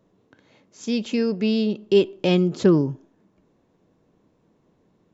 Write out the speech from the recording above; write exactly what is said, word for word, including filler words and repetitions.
C Q B eight N two